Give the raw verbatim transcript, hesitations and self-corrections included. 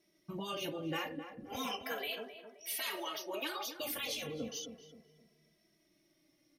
Amb oli abundant, molt calent, feu els bunyols i fregiu-los.